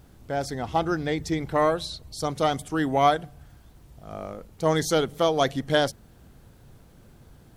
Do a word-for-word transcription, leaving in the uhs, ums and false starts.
passing one hundred eighteen cars, sometimes three wide. Uh, Tony said it felt like he passed